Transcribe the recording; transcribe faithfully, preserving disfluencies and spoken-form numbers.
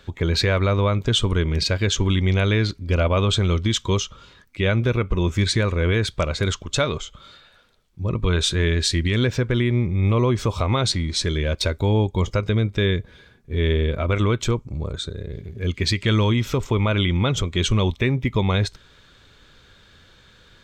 que les he hablado antes sobre mensajes subliminales grabados en los discos que han de reproducirse al revés para ser escuchados. Bueno, pues eh, si bien Led Zeppelin no lo hizo jamás y se le achacó constantemente eh, haberlo hecho, pues eh, el que sí que lo hizo fue Marilyn Manson, que es un auténtico maestro